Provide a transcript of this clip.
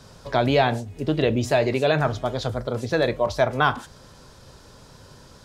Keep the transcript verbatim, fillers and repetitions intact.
kalian. Itu tidak bisa, jadi kalian harus pakai software terpisah dari Corsair. Nah,